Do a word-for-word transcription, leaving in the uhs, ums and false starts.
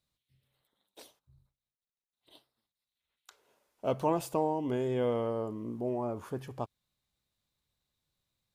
Euh, pour l'instant, mais euh, bon, euh, vous faites toujours